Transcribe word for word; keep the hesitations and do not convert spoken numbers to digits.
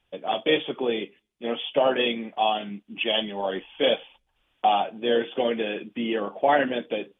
Uh, basically, you know, starting on January fifth, uh, there's going to be a requirement that